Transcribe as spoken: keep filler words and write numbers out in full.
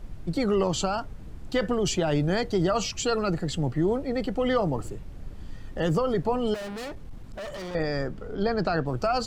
Η γλώσσα και πλούσια είναι και για όσους ξέρουν να τη χρησιμοποιούν είναι και πολύ όμορφη. Εδώ λοιπόν λένε, ε, ε, λένε τα ρεπορτάζ